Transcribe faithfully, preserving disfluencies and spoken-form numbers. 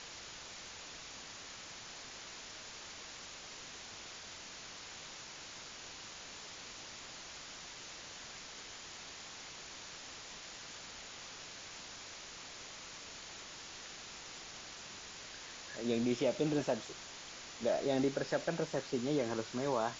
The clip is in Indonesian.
Yang disiapin resepsi, nggak, yang dipersiapkan resepsinya yang harus mewah.